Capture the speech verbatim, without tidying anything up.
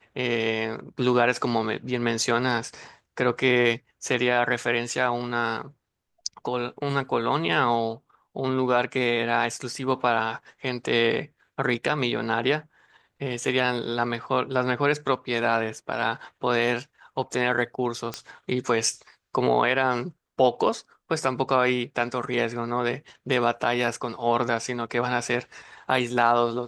eh, lugares como me- bien mencionas. Creo que sería referencia a una, col- una colonia o, o un lugar que era exclusivo para gente rica, millonaria. Eh, serían la mejor, las mejores propiedades para poder obtener recursos. Y pues como eran pocos, pues tampoco hay tanto riesgo, ¿no? De, de batallas con hordas, sino que van a ser aislados